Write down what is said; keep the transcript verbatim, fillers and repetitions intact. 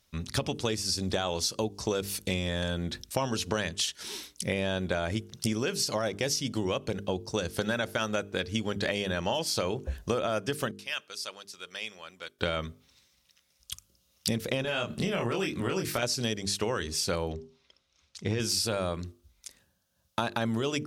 a couple places in Dallas, Oak Cliff and Farmers Branch. And uh, he, he lives, or I guess he grew up in Oak Cliff. And then I found out that he went to A and M also, a different campus. I went to the main one, but, um, and, and uh, you know, really, really fascinating stories. So his, um, I, I'm really